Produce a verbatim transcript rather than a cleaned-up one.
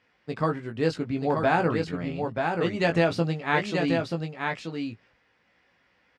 the cartridge or disc would be the more battery drain. More battery. Then you'd have to have something actually. Then you'd have to have something actually